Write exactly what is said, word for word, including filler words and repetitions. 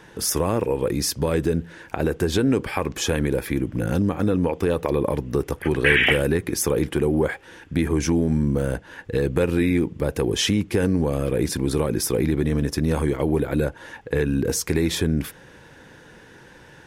إصرار الرئيس بايدن على تجنب حرب شاملة في لبنان، مع أن المعطيات على الأرض تقول غير ذلك. إسرائيل تلوح بهجوم بري بات وشيكا، ورئيس الوزراء الإسرائيلي بنيامين نتنياهو يعول على الاسكليشن